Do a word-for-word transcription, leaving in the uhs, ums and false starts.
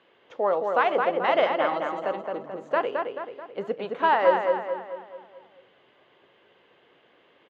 cited the meta-analysis of the study? Is it because